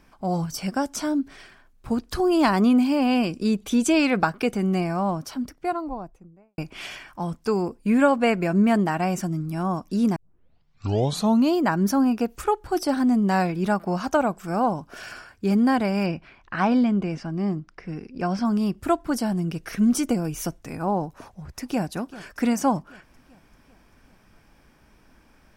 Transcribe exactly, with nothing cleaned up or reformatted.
어, 제가 참 보통이 아닌 해에 이 디제이를 맡게 됐네요. 참 특별한 것 같은데. 어, 또 유럽의 몇몇 나라에서는요. 이 날 여성이 남성에게 프로포즈하는 날이라고 하더라고요. 옛날에 아일랜드에서는 그 여성이 프로포즈하는 게 금지되어 있었대요. 어, 특이하죠? 그래서